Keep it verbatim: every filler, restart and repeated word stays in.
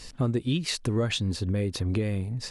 On the east, the Russians had made some gains.